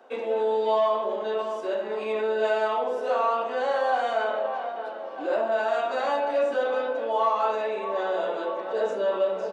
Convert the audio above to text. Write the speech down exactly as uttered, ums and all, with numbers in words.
الله نفسا إلا وسعها لها ما كسبت وعليها ما اكتسبت